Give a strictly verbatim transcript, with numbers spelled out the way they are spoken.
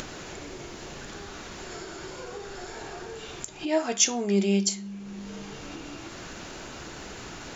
я хочу умереть